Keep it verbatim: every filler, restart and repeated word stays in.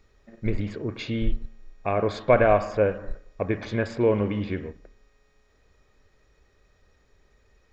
mizí z očí a rozpadá se, aby přineslo nový život.